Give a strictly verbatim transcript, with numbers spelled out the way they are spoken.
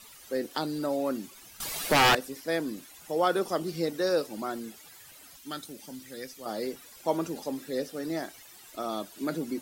เป็น unknown file system เพราะว่าด้วยความที่ header ของมันมันถูก compress ไว้พอมันถูก compress ไว้เนี่ยเอ่อมันถูกบีบ